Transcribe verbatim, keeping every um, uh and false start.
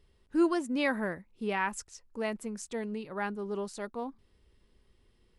"Who was near her?" he asked, glancing sternly around the little circle.